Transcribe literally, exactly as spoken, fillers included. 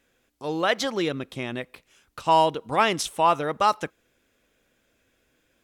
allegedly a mechanic, called Brian's father about the